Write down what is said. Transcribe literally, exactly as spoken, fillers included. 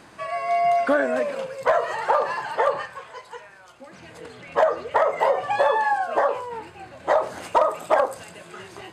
Go ahead, let go.